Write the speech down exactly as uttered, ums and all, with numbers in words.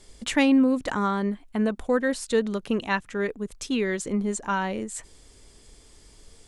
The train moved on, and the porter stood looking after it with tears in his eyes.